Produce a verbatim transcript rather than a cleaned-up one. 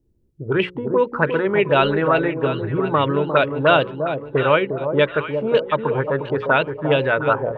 दृष्टि को खतरे में डालने वाले गंभीर मामलों का इलाज स्टेरॉइड या कक्षीय अपघटन के साथ किया जाता है।